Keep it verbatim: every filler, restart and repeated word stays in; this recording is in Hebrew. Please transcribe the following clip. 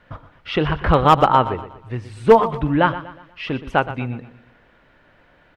של הכרה בעוול, וזו הגדולה של פסק דין